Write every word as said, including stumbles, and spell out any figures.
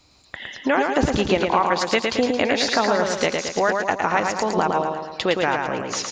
North Muskegon offers fifteen interscholastic sports at the high school level to its athletes.